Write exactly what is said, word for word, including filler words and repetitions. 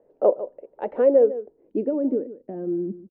oh, I kind of, you go into it um,